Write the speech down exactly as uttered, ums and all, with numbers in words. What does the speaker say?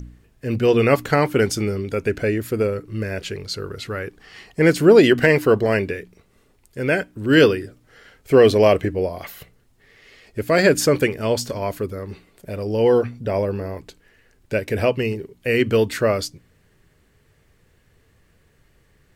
and build enough confidence in them that they pay you for the matching service, right? And it's really, you're paying for a blind date. And that really throws a lot of people off. If I had something else to offer them at a lower dollar amount that could help me, A, build trust,